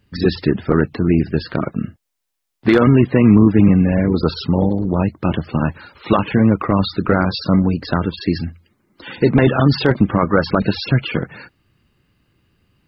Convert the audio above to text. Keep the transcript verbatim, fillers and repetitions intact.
existed for it to leave this garden. The only thing moving in there was a small white butterfly fluttering across the grass some weeks out of season. It made uncertain progress like a searcher